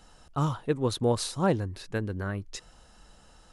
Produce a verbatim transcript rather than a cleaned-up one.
Ah, it was more silent than the night.